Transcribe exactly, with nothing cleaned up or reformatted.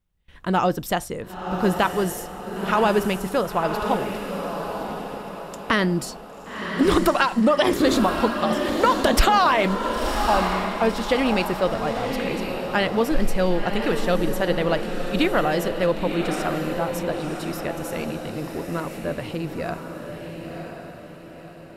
and that I was obsessive, because that was how I was made to feel. That's what I was told. And not the, not the explanation about podcast, not the time. Um, I was just genuinely made to feel that like I was crazy. And it wasn't until, I think it was Shelby that said it, they were like, you do realise that they were probably just telling you that so that you were too scared to say anything and call them out for their behaviour.